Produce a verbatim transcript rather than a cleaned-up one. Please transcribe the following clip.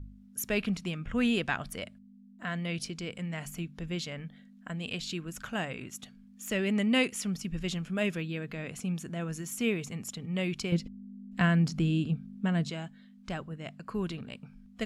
spoken to the employee about it and noted it in their supervision, and the issue was closed. So in the notes from supervision from over a year ago, it seems that there was a serious incident noted and the manager dealt with it accordingly. The